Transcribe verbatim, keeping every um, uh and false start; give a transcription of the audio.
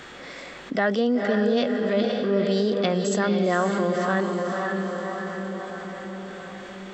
Daging penyet, red ruby, and some Liao Hou Fan.